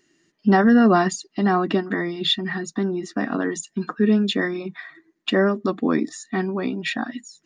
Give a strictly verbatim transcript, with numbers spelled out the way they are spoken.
Nevertheless, an elegant variation has been used by others, including Jerry, Gerald LeBois, and Wayne Shives.